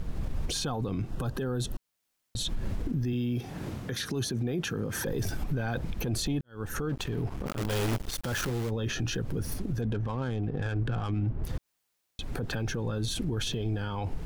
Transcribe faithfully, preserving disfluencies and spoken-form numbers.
seldom, but there is the exclusive nature of faith, that conceit I referred to, of a special relationship with the divine, and um, potential, as we're seeing now